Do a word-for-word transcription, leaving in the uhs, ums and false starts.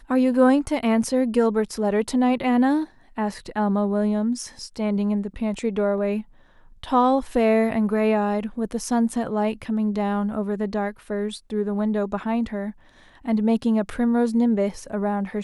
"Are you going to answer Gilbert's letter tonight, Anna?" asked Elma Williams, standing in the pantry doorway, tall, fair, and gray-eyed, with the sunset light coming down over the dark firs through the window behind her, and making a primrose nimbus around her